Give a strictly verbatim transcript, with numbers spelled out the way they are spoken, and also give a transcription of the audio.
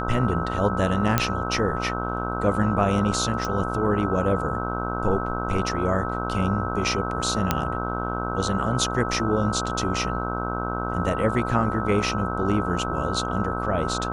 pendant held that a national church, governed by any central authority whatever, pope, patriarch, king, bishop, or synod, was an unscriptural institution, and that every congregation of believers was, under Christ,